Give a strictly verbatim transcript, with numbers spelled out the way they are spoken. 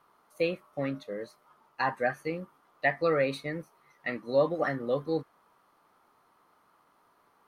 Safe pointers, addressing, declarations, and global and local